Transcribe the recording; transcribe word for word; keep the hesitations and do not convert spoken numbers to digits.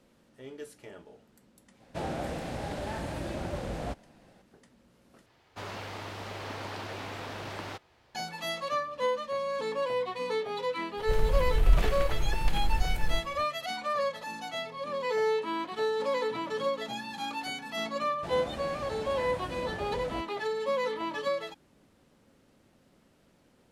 Angus Campbell.